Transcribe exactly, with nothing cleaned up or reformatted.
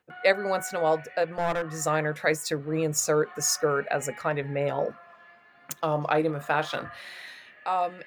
Every once in a while, a modern designer tries to reinsert the skirt as a kind of male um, item of fashion. Um,